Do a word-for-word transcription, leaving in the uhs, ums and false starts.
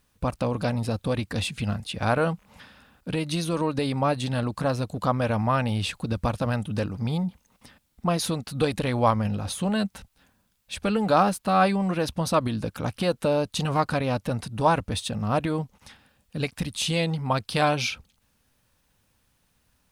partea organizatorică și financiară. Regizorul de imagine lucrează cu cameramanii și cu departamentul de lumini. Mai sunt doi trei oameni la sunet. Și pe lângă asta ai un responsabil de clachetă, cineva care e atent doar pe scenariu, electricieni, machiaj.